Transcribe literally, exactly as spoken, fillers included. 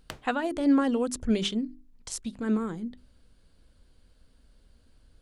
Have I then my lord's permission to speak my mind?